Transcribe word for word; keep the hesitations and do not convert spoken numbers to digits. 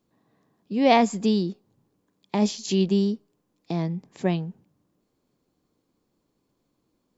U S D S G D and franc